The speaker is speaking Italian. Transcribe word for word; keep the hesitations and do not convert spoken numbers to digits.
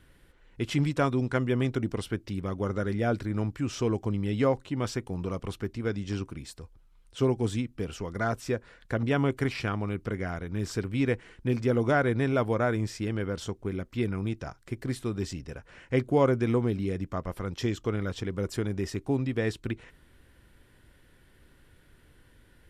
E ci invita ad un cambiamento di prospettiva, a guardare gli altri non più solo con i miei occhi, ma secondo la prospettiva di Gesù Cristo. Solo così, per sua grazia, cambiamo e cresciamo nel pregare, nel servire, nel dialogare e nel lavorare insieme verso quella piena unità che Cristo desidera. È il cuore dell'omelia di Papa Francesco nella celebrazione dei secondi vespri